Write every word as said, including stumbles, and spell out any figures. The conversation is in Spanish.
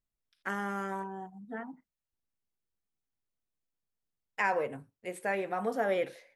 Ajá. Ah, bueno, está bien, vamos a ver.